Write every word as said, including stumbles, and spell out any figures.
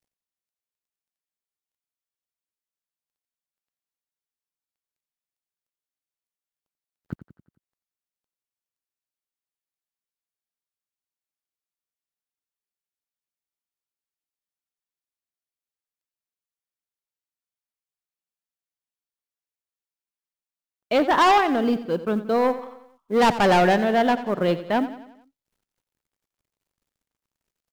Esa, ah, bueno, listo. De pronto la palabra no era la correcta.